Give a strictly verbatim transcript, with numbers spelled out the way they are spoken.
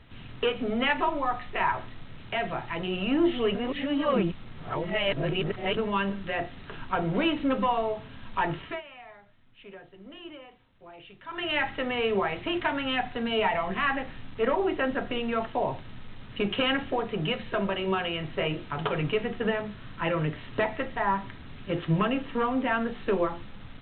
It never works out, ever. And you usually, usually, okay, the, the one that's unreasonable, unfair, she doesn't need it, why is she coming after me, why is he coming after me, I don't have it. It always ends up being your fault. If you can't afford to give somebody money and say, I'm going to give it to them, I don't expect it back, it's money thrown down the sewer,